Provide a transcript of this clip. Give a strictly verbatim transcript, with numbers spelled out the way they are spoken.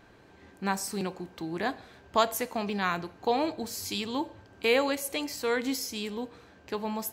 na suinocultura. Pode ser combinado com o silo e o extensor de silo, que eu vou mostrar